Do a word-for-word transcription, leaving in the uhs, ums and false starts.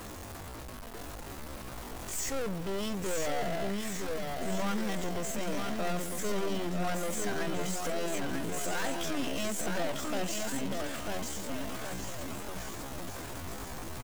should be there one hundred percent or fully wanted to understand. So I can't answer that question.